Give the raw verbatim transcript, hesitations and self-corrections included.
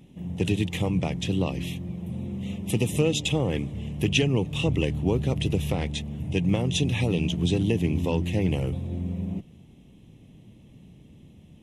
that it had come back to life. For the first time, the general public woke up to the fact that Mount Saint Helens was a living volcano.